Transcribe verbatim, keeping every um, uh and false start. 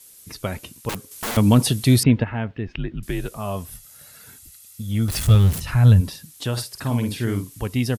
back, but uh, Munster do seem to have this little bit of youthful talent just coming, coming through. through. But these are